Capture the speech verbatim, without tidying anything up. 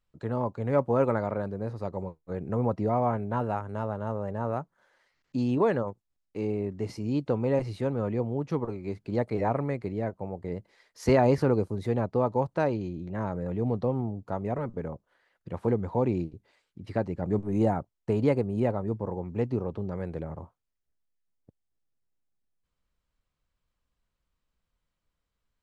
que no, que no iba a poder con la carrera, ¿entendés? O sea, como que no me motivaba nada, nada, nada de nada. Y bueno, eh, decidí, tomé la decisión, me dolió mucho porque que- quería quedarme, quería como que sea eso lo que funcione a toda costa y, y nada, me dolió un montón cambiarme, pero, pero fue lo mejor y, y fíjate, cambió mi vida. Te diría que mi vida cambió por completo y rotundamente, la verdad.